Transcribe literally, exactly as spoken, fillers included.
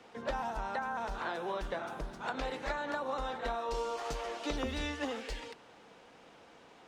I wonder, Americana wonder, oh, can you reason?